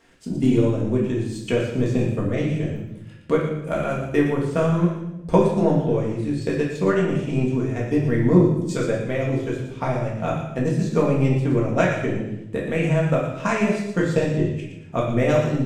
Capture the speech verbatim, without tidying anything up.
deal, and which is just misinformation. But uh, there were some postal employees who said that sorting machines would have been removed so that mail was just piling up. And this is going into an election that may have the highest percentage of mail-in